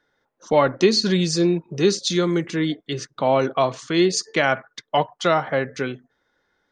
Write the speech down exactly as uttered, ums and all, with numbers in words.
For this reason, this geometry is called a phase-capped octahedral.